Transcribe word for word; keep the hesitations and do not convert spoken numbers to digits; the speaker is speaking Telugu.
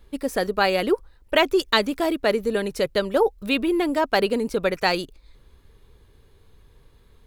మౌలిక సదుపాయాలు ప్రతి అధికార పరిధిలోని చట్టంలో విభిన్నంగా పరిగణించబడతాయి.